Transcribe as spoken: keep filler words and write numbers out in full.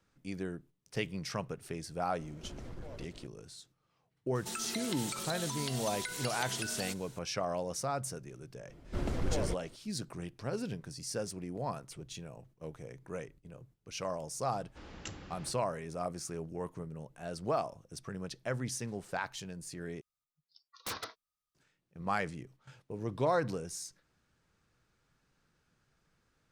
either taking Trump at face value, which is ridiculous, or two, kind of being like, you know, actually saying what Bashar al-Assad said the other day, which is like, he's a great president because he says what he wants, which, you know, okay, great. You know, Bashar al-Assad, I'm sorry, is obviously a war criminal as well as pretty much every single faction in Syria, in my view. But regardless,